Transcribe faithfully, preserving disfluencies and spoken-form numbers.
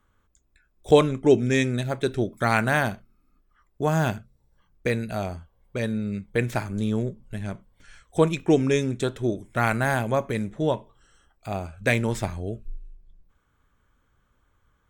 คนกลุ่มหนึ่งนะครับจะถูกตราหน้าว่าเป็นเอ่อเป็นเป็นสามนิ้วนะครับคนอีกกลุ่มหนึ่งจะถูกตราหน้าว่าเป็นพวกไดโนเสาร์